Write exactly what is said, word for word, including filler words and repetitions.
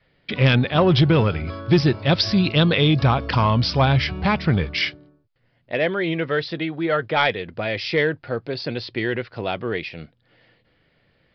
and eligibility. Visit fcma.com slash patronage. At Emory University, we are guided by a shared purpose and a spirit of collaboration.